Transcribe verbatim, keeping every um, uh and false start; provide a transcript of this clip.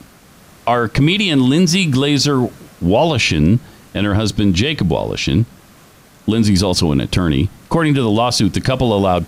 our comedian Lindsay Glazer Woloshin and her husband Jacob Woloshin. Lindsay's also an attorney. According to the lawsuit, the couple allowed